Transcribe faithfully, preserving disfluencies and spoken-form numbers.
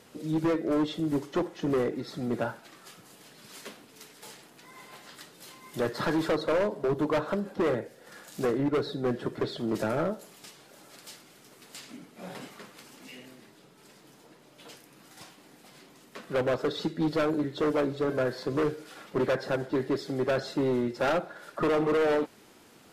이백오십육 쪽쯤에 있습니다. 네, 찾으셔서 모두가 함께 네, 읽었으면 좋겠습니다. 로마서 십이 장 일 절과 이 절 말씀을 우리 같이 함께 읽겠습니다. 시작. 그러므로